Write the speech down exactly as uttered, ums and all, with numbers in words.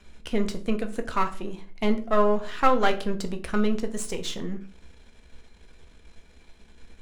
him to think of the coffee, and oh, how like him to be coming to the station.